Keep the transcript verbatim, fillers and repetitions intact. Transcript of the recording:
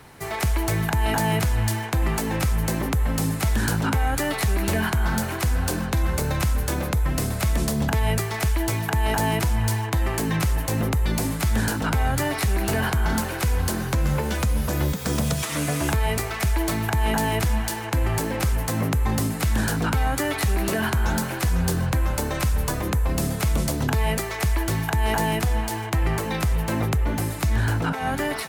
Harder